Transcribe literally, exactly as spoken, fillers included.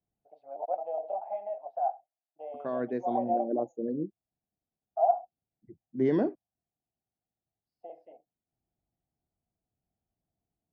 bueno, de otros géneros, o sea, de, de artistas géneros. De la serie. ¿Ah? Dime. Sí, sí.